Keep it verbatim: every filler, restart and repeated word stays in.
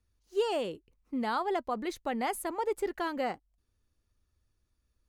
யே! நாவல பப்ளிஷ் பண்ண சம்மதிச்சிருக்காங்க!